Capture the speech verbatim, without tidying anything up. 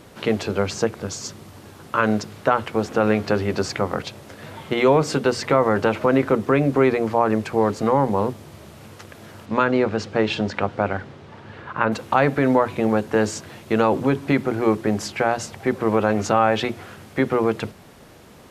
into their sickness. And that was the link that he discovered. He also discovered that when he could bring breathing volume towards normal, many of his patients got better. And I've been working with this, you know, with people who have been stressed, people with anxiety, people with depression,